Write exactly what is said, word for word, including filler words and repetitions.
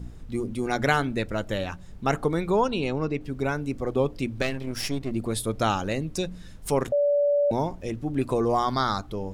di, di una grande platea. Marco Mengoni è uno dei più grandi prodotti ben riusciti di questo talent, fortissimo, e il pubblico lo ha amato